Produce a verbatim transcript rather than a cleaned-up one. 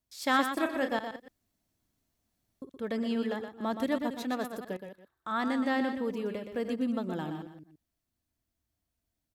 ശാസ്ത്രപ്രകാരം തുടങ്ങിയുള്ള മധുര ഭക്ഷണവസ്തുക്കൾ ആനന്ദാനുഭൂതിയുടെ പ്രതിബിംബങ്ങളാണ്.